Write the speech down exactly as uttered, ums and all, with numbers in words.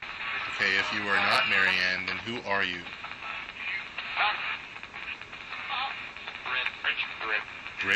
Okay, if you are not Mary Ann, then who are you? Rich, rich, rich.